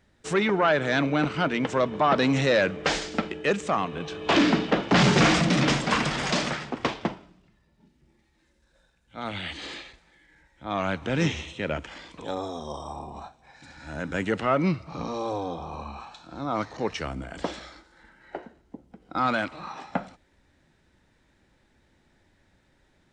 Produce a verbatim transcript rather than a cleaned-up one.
Free right hand went hunting for a bobbing head. It found it. All right. All right, Betty, get up. Oh. I beg your pardon? Oh. And I'll quote you on that. Now then.